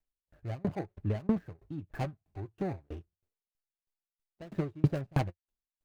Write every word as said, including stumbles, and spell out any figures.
然后两手一摊不作为。当手心向下的